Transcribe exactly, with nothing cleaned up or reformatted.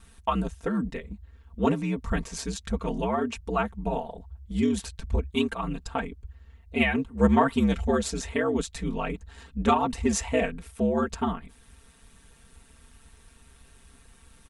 On the third day, one of the apprentices took a large black ball, used to put ink on the type, and, remarking that Horace's hair was too light, daubed his head four times.